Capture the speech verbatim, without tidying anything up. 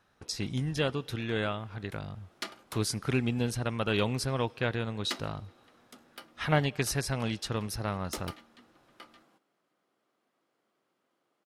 같이 인자도 들려야 하리라. 그것은 그를 믿는 사람마다 영생을 얻게 하려는 것이다. 하나님께서 세상을 이처럼 사랑하사